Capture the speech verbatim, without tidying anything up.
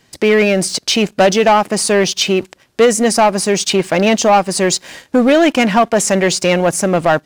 experienced chief budget officers, chief business officers, chief financial officers, who really can help us understand what some of our